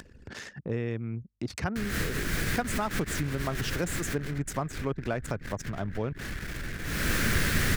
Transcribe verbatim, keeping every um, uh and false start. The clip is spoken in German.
Ähm, ich kann ich kann es nachvollziehen, wenn man gestresst ist, wenn irgendwie zwanzig Leute gleichzeitig was von einem wollen.